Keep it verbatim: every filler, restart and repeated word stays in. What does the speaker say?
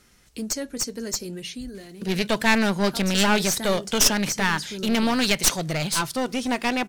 Επειδή το κάνω εγώ και μιλάω γι' αυτό τόσο ανοιχτά, είναι μόνο για τις χοντρές? Αυτό ότι έχει να κάνει